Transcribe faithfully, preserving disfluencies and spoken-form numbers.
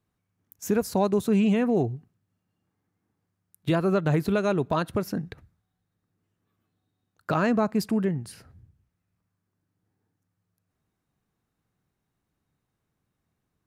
सिर्फ सौ दो सौ ही हैं वो, ज़्यादा ढाई सौ लगा लो, पाँच परसेंट। कहाँ हैं बाकी स्टूडेंट्स?